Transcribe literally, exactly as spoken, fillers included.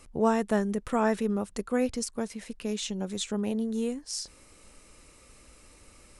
Why then deprive him of the greatest gratification of his remaining years?